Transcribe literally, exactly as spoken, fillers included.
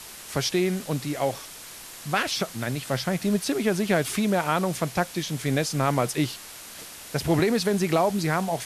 verstehen und die auch wahrscheinlich, nein, nicht wahrscheinlich, die mit ziemlicher Sicherheit viel mehr Ahnung von taktischen Finessen haben als ich. Das Problem ist, wenn sie glauben, sie haben auch